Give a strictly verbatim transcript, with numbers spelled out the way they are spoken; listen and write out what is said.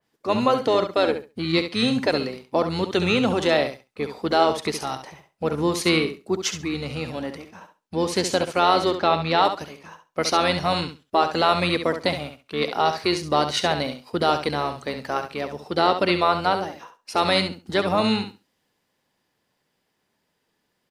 مکمل طور پر یقین کر لے اور مطمئن ہو جائے کہ خدا اس کے ساتھ ہے اور وہ اسے کچھ بھی نہیں ہونے دے گا، وہ اسے سرفراز اور کامیاب کرے گا۔ پر سامعین، ہم پاک کلام میں یہ پڑھتے ہیں کہ آخذ بادشاہ نے خدا کے نام کا انکار کیا، وہ خدا پر ایمان نہ لایا۔ سامعین، جب ہم